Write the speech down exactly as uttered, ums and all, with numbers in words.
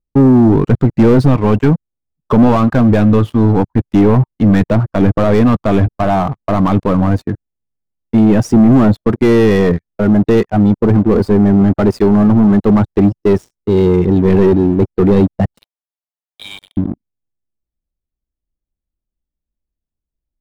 su respectivo desarrollo, cómo van cambiando sus objetivos y metas, tal vez para bien o tal vez para, para mal, podemos decir. Y así mismo es, porque realmente a mí, por ejemplo, ese me, me pareció uno de los momentos más tristes, eh, el ver el, la historia de Itachi.